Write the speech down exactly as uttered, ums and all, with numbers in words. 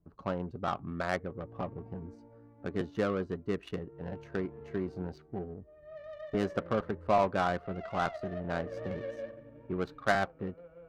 with claims about MAGA Republicans, because Joe is a dipshit and a tre- treasonous fool. He is the perfect fall guy for the collapse of the United States. He was crafted